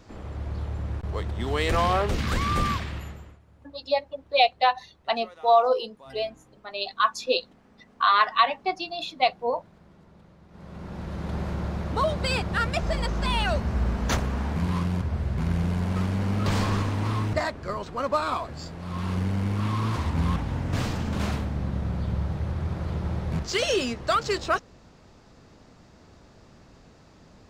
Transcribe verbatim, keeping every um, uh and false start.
What, you ain't armed? মিডিয়ার কিন্তু একটা মানে বড় ইনফ্লুয়েন্স মানে আছে। আর আরেকটা জিনিস দেখো, Move it! I'm missing the sail! That girl's one of ours. Gee, don't you trust?